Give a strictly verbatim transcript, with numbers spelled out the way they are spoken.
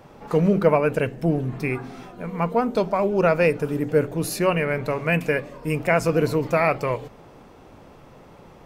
Comunque vale tre punti, ma quanto paura avete di ripercussioni eventualmente in caso di risultato?